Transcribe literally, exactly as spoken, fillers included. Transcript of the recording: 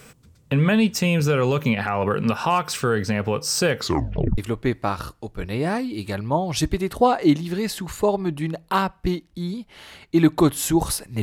And many teams that are looking at Halliburton, the Hawks for example at six. Développé par OpenAI également, G P T trois est livré sous forme d'une A P I et le code source n'est